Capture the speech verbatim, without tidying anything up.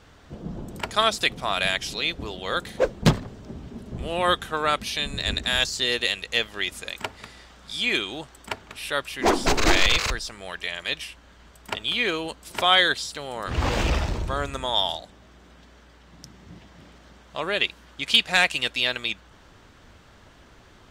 Caustic pot, actually, will work. More corruption and acid and everything. You, sharpshooter spray for some more damage. And you, firestorm. Burn them all. Already. You keep hacking at the enemy